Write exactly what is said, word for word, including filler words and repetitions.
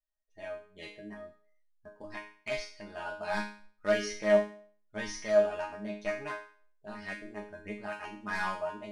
theo về tính năng của hát ét lờ và Grayscale. Grayscale là làm ánh đen trắng đó. Đó, hai tính năng cần thiết là ảnh màu và ánh đen